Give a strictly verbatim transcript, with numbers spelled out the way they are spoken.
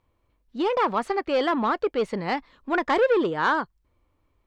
ஏண்டா வசனத்தை எல்லாம் மாத்தி பேசுன? உனக்கு அறிவில்லையா?